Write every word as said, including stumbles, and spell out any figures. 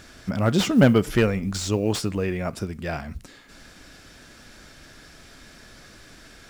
And I just remember feeling exhausted leading up to the game.